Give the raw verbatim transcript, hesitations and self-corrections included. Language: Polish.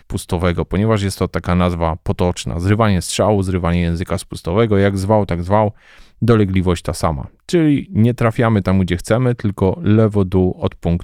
spustowego, ponieważ jest to taka nazwa potoczna. Zrywanie strzału, zrywanie języka spustowego, jak zwał, tak zwał, dolegliwość ta sama. Czyli nie trafiamy tam, gdzie chcemy, tylko lewo-dół od punktu